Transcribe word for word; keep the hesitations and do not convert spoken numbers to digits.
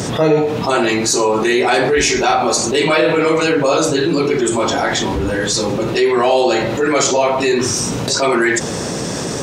Hunting. Hunting. So they, I'm pretty sure that must. They might have went over there, buzzed. They didn't look like there was much action over there. So, but they were all like pretty much locked in, coming right.